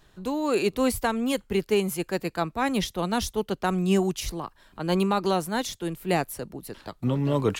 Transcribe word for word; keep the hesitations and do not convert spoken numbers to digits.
И то есть там нет претензий к этой компании, что она что-то там не учла. Она не могла знать, что инфляция будет такой. Ну, да? много